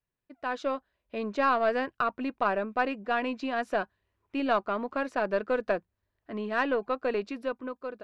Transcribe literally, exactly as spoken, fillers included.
ताशो हेंच्या आवाजान आपली पारंपारीक गाणीं जीं आसा तीं लोकांमुखार सादर करतात आनी ह्या लोककलेची जपणूक करतात.